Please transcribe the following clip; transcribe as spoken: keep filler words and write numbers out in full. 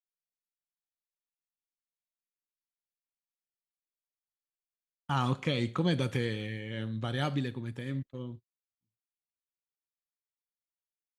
Ah, ok, come date variabile come tempo?